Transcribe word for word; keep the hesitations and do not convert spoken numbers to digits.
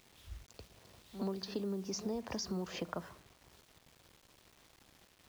мультфильмы диснея про смурфиков